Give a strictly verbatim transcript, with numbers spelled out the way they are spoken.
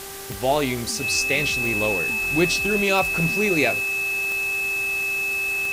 volume substantially lower, which threw me off completely. At